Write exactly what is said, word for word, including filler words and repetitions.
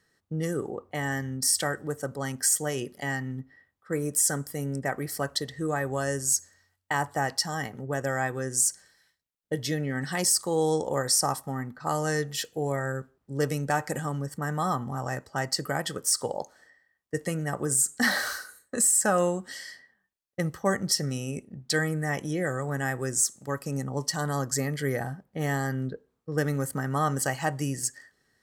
new and start with a blank slate and create something that reflected who I was at that time, whether I was a junior in high school or a sophomore in college or living back at home with my mom while I applied to graduate school. The thing that was so important to me during that year when I was working in Old Town Alexandria and living with my mom is I had these